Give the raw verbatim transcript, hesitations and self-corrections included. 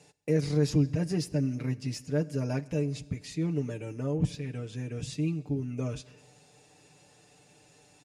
Els resultats estan registrats a l'acta d'inspecció número nou zero zero cinc un dos.